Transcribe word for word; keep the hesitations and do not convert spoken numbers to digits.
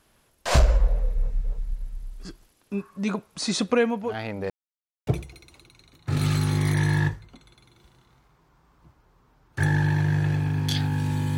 Hindi ko, si Supremo po... Ah, hindi.